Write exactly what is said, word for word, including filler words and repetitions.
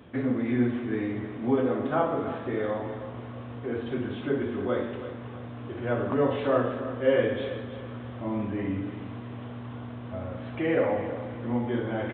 The reason we use the wood on top of the scale is to distribute the weight. If you have a real sharp edge on the uh, scale, you won't get an accurate